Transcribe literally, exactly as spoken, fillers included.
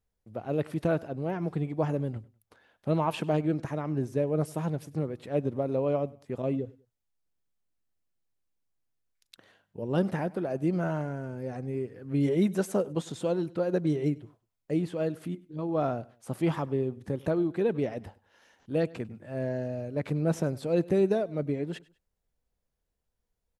يبقى قال لك في ثلاث انواع ممكن يجيب واحده منهم. فانا ما اعرفش بقى هجيب امتحان عامل ازاي، وانا الصراحه نفسيتي ما بقتش قادر بقى اللي هو يقعد يغير. والله امتحاناته القديمه يعني بيعيد زي الص- بص السؤال اللي ده بيعيده. اي سؤال فيه اللي هو صفيحه ب- بتلتوي وكده بيعيدها. لكن آه لكن مثلا السؤال التاني ده ما بيعيدوش.